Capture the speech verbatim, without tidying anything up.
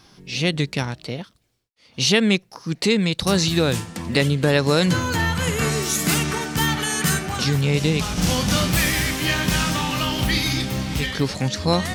j'ai de caractère. J'aime écouter mes trois idoles, Danny Balavoine, Johnny Hallyday et Claude François.